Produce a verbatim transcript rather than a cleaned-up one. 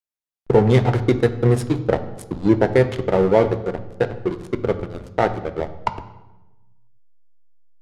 Kromě architektonických prací také připravoval dekorace a kulisy pro brněnská divadla.